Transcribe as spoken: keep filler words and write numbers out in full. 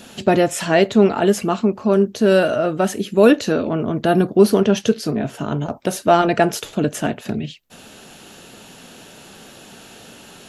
ich bei der Zeitung alles machen konnte, was ich wollte und, und da eine große Unterstützung erfahren habe. Das war eine ganz tolle Zeit für mich.